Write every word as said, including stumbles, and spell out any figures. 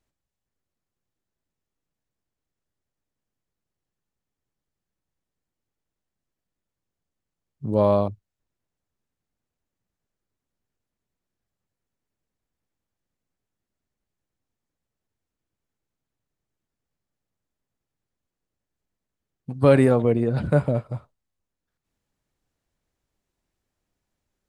वाह। बढ़िया बढ़िया।